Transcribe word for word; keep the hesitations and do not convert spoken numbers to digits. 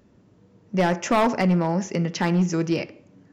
there are twelve animals in the Chinese Zodiac